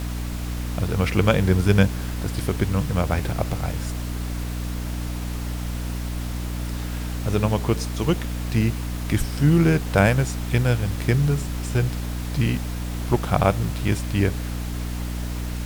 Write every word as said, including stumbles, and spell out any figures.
Also immer schlimmer in dem Sinne, dass die Verbindung immer weiter abreißt. Also nochmal kurz zurück. Die Gefühle deines inneren Kindes sind die Blockaden, die es dir